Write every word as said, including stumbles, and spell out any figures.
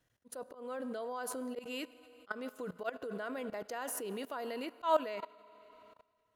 आमचो पंगड नवो आसून लेगीत आमी फुटबॉल टुर्नामेंटाच्या सेमी फायनलींत पावले.